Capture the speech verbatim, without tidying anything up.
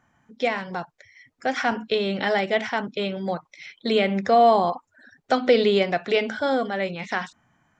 ทุกอย่างแบบก็ทำเองอะไรก็ทำเองหมดเรียนก็ต้องไปเรียนแบบเรียนเพิ่มอะไรอย่างเงี้ยค่ะ